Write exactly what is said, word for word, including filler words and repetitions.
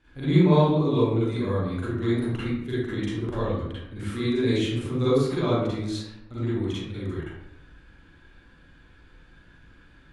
A new model alone of the army could bring complete victory to the Parliament and free the nation from those calamities under which it laboured.